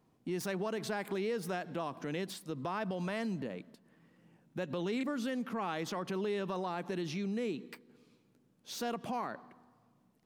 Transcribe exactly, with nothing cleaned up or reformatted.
You say, what exactly is that doctrine? It's the Bible mandate that believers in Christ are to live a life that is unique, set apart,